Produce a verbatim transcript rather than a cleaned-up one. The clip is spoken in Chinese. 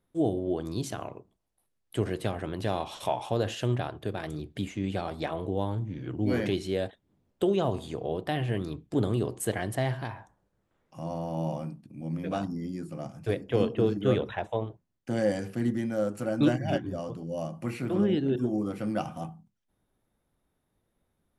作物你想，就是叫什么叫好好的生长，对吧？你必须要阳光、雨露这对，些都要有，但是你不能有自然灾害，哦，我明对吧？白你的意思了，就对，就就就有就台风。对菲律宾的自然你灾害比你你说，较多，不适合对对对。作物的生长哈。